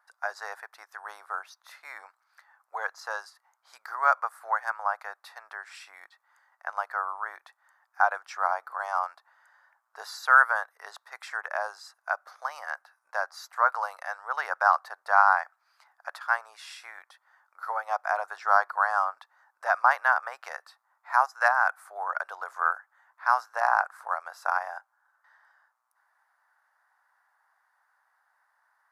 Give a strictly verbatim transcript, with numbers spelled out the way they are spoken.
Isaiah fifty-three verse two, where it says, "He grew up before him like a tender shoot, and like a root out of dry ground." The servant is pictured as a plant that's struggling and really about to die, a tiny shoot growing up out of the dry ground that might not make it. How's that for a deliverer? How's that for a Messiah?